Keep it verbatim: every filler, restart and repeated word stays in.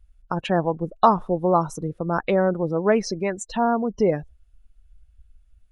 I traveled with awful velocity, for my errand was a race against time with death.